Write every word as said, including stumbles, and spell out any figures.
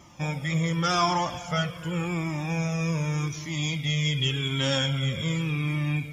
بهما رأفة في دين الله إن